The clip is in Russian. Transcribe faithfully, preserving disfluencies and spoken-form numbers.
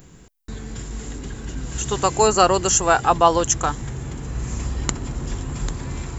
что такое зародышевая оболочка?